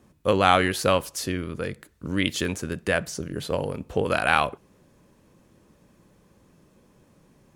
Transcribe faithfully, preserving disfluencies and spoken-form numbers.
allow yourself to like reach into the depths of your soul and pull that out.